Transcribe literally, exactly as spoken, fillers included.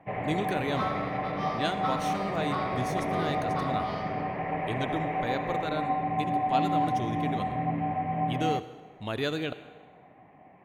നിങ്ങൾക്കറിയാമോ, ഞാൻ വർഷങ്ങളായി വിശ്വസ്തനായ കസ്റ്റമറാണ്. എന്നിട്ടും പേപ്പർ തരാൻ എനിക്ക് പലതവണ ചോദിക്കേണ്ടി വന്നു. ഇത് മര്യാദകേടാ.